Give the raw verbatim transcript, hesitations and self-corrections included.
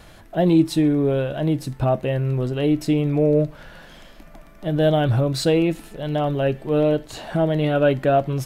I need to uh, I need to pop in, was it eighteen more? And then I'm home safe, and now I'm like, what? How many have I gotten